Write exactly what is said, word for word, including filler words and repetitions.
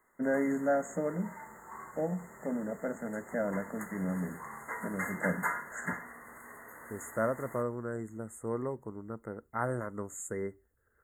una isla solo o con una persona que habla continuamente, que no se calla. Estar atrapado en una isla solo con una persona... ¡Hala! No sé.